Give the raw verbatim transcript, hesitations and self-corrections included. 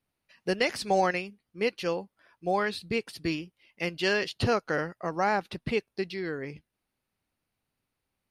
The next morning, Mitchell, Morris Bixby, and Judge Tucker arrived to pick the jury.